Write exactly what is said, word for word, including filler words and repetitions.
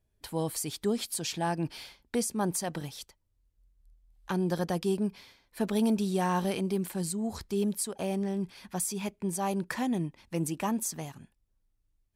Entwurf sich durchzuschlagen, bis man zerbricht. Andere dagegen verbringen die Jahre in dem Versuch, dem zu ähneln, was sie hätten sein können, wenn sie ganz wären.